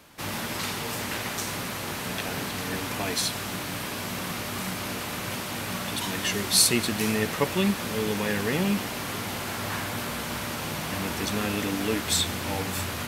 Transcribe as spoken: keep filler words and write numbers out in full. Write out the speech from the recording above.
Okay, we're in place. Just make sure it's seated in there properly all the way around, and that there's no little loops of